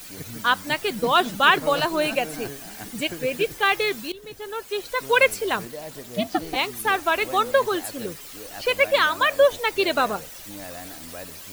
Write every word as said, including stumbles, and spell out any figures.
আপনাকে দশ বার বলা হয়ে গেছে যে ক্রেডিট কার্ডের বিল মেটানোর চেষ্টা করেছিলাম, কিন্তু ব্যাংক সার্ভারে গন্ডগোল ছিল। সেটা কি আমার দোষ নাকি রে বাবা?